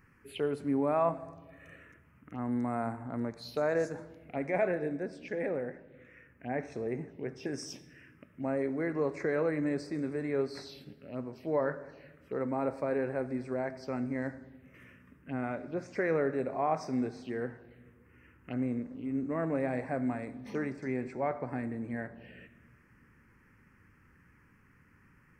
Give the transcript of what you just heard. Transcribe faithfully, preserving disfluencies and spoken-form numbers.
It serves me well. I'm, uh, I'm excited. I got it in this trailer, actually, which is my weird little trailer. You may have seen the videos uh, before. Sort of modified it. I have these racks on here. Uh, this trailer did awesome this year. I mean, you, normally I have my thirty-three inch walk behind in here.